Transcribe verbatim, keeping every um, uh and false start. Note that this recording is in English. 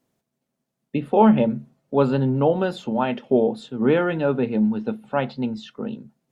Before him was an enormous white horse rearing over him with a frightening scream.